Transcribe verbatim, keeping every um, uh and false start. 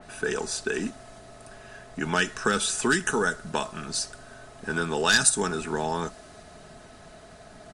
fail state. You might press three correct buttons, and then the last one is wrong.